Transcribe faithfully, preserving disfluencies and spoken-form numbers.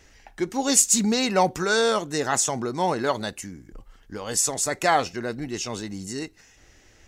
que pour estimer l'ampleur des rassemblements et leur nature. Le récent saccage de l'avenue des Champs-Élysées